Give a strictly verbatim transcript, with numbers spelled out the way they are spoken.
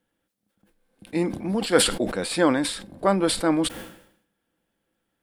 En muchas ocasiones, cuando estamos